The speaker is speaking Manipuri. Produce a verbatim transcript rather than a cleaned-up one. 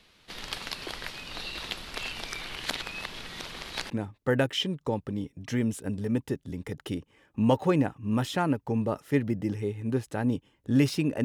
ꯅ ꯄ꯭ꯔꯗꯛꯁꯟ ꯀꯝꯄꯅꯤ ꯗ꯭ꯔꯤꯝꯖ ꯑꯟꯂꯤꯃꯤꯇꯦꯗ ꯂꯤꯡꯈꯠꯈꯤ꯫ ꯃꯈꯣꯏꯅ ꯃꯁꯥꯅ ꯀꯨꯝꯕ ꯐꯤꯔ ꯚꯤ ꯗꯤꯜ ꯍꯦ ꯍꯤꯟꯗꯨꯁꯇꯥꯅꯤ ꯂꯤꯁꯤꯡ